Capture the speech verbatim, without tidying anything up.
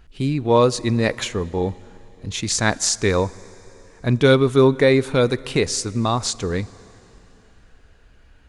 He was inexorable, and she sat still, and d'Urberville gave her the kiss of mastery.